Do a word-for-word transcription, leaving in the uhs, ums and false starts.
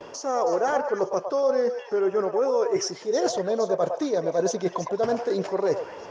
a orar por los pastores, pero yo no puedo exigir eso, menos de partida. Me parece que es completamente incorrecto.